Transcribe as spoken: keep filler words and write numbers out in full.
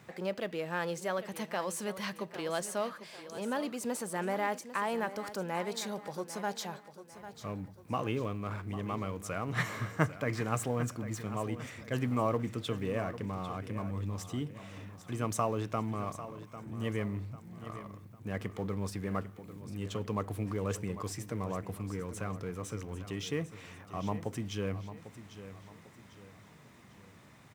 Ak neprebieha ani zďaleka taká osveta ako pri lesoch, nemali by sme sa zamerať aj na tohto najväčšieho pohlcovača? Um, mali, len my nemáme oceán, takže na Slovensku by sme mali, každý by mal robiť to, čo vie, aké má, aké má možnosti. Priznám sa ale, že tam neviem nejaké podrobnosti, viem ak, niečo o tom, ako funguje lesný ekosystém, ale ako funguje oceán, to je zase zložitejšie. A mám pocit, že